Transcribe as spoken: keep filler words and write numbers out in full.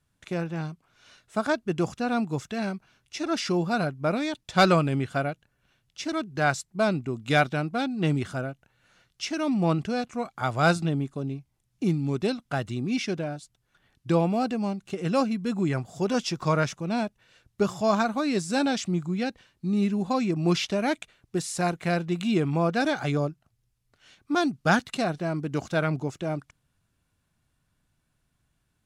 کردم. فقط به دخترم گفتم چرا شوهرت برایت طلا نمیخرد؟ چرا دستبند و گردنبند نمیخرد؟ چرا مانتویت رو عوض نمی کنی؟ این مدل قدیمی شده است. دامادمان که الهی بگویم خدا چه کارش کند، به خواهرهای زنش میگوید نیروهای مشترک به سرکردگی مادر عیال. من بد کردم، به دخترم گفتم